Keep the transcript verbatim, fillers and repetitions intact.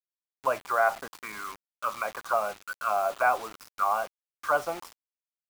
like, Draft into of Mechaton, uh, that was not present.